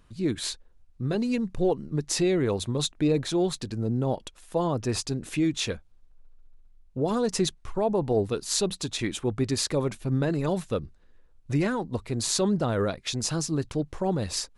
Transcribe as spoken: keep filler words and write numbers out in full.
use, many important materials must be exhausted in the not far distant future. While it is probable that substitutes will be discovered for many of them, the outlook in some directions has little promise.